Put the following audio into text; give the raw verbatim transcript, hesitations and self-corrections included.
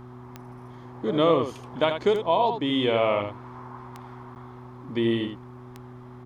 Who knows? That could all be uh, the